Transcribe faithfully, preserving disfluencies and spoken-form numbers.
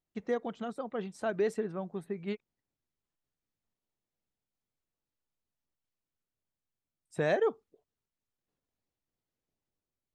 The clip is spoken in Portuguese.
que ter a continuação pra gente saber se eles vão conseguir. Sério?